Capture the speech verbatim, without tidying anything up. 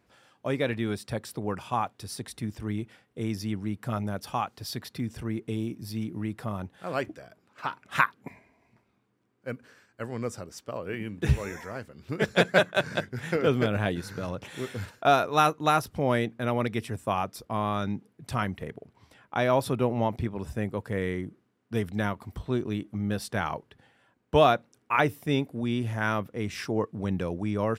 All you got to do is text the word HOT to six two three A Z Recon. That's HOT to six two three A Z Recon. I like that. Hot. Hot. And everyone knows how to spell it, even while you're driving. Doesn't matter how you spell it. Uh, la last point, and I want to get your thoughts on timetable. I also don't want people to think, okay, they've now completely missed out. But I think we have a short window. We are